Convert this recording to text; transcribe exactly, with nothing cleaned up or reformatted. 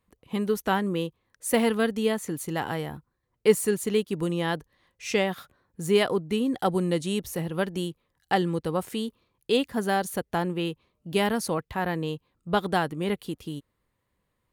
ہندوستان میں سہروردیہ سلسلہ آیا اس سلسلے کی بنیاد شیخ ضیاء الدین ابو النجیب سہروردی المتوفی ایک ہزار ستانوے گیارہ سو اٹھارہ نے بغداد میں رکھی تھی ۔